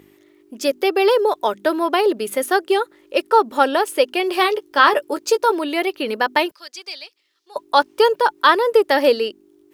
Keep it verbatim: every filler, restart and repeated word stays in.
ଯେତେବେଳେ ମୋ ଅଟୋମୋବାଇଲ୍ ବିଶେଷଜ୍ଞ ଏକ ଭଲ ସେକେଣ୍ଡ ହ୍ୟାଣ୍ଡ୍ କାର୍ ଉଚିତ ମୂଲ୍ୟରେ କିଣିବା ପାଇଁ ଖୋଜିଦେଲେ, ମୁଁ ଅତ୍ୟନ୍ତ ଆନନ୍ଦିତ ହେଲି।